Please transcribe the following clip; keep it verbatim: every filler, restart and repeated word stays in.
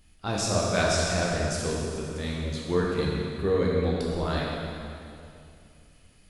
I saw vast cabins filled with the things, working, growing, multiplying.